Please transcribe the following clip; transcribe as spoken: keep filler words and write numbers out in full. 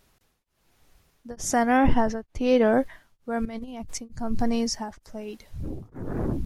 The Centre has a theatre where many acting companies have played.